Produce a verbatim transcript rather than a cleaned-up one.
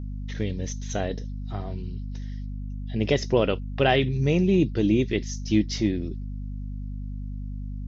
extremist side, um, and it gets brought up, but I mainly believe it's due to